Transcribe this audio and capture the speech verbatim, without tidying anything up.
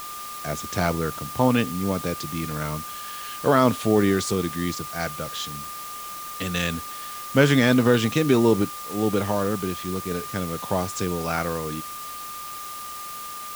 as a tabular component, and you want that to be in around around forty or so degrees of abduction. And then measuring end inversion can be a little bit a little bit harder, but if you look at it kind of a cross table lateral, you